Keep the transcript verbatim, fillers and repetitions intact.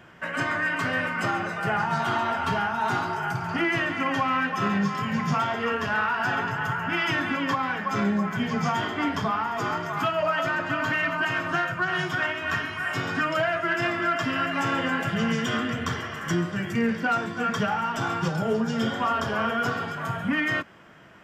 Give thanks to God, the Holy Father.